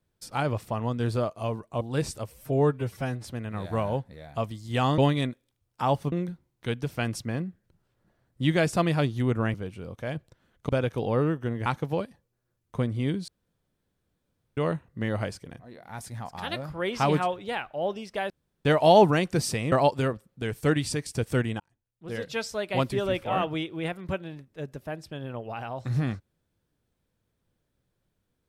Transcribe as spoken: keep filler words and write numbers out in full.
I have a fun one. There's a, a, a list of four defensemen in a yeah, row yeah. of young, going in alpha, good defensemen. You guys tell me how you would rank individually, okay? Alphabetical order, going to McAvoy, Quinn Hughes, or Miro Heiskanen. Are you asking how? It's kind of crazy how, how yeah, all these guys. They're all ranked the same. They're all they're they're thirty-six to thirty-nine. Was they're it just like one, I feel two, like oh we we haven't put in a defenseman in a while. Mm-hmm.